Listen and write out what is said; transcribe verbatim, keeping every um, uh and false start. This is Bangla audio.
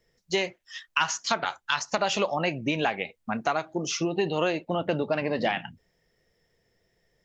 যে আস্থাটা আস্থাটা আসলে অনেক দিন লাগে, মানে তারা কোন শুরুতেই ধরো কোনো একটা দোকানে কিন্তু যায় না।